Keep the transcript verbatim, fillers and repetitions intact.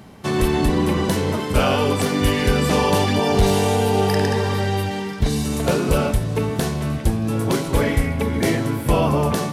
A thousand years or more. A love worth waiting for.